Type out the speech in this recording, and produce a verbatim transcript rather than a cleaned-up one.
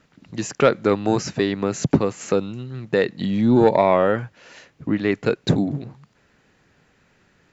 describe the most famous person that you are related to